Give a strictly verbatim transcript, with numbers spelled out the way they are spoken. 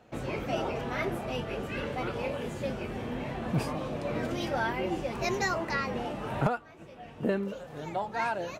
What's your favorite? Mine's favorite peanut butter. Yours is sugar. We are sugar. Them don't got it. Them, them don't got it.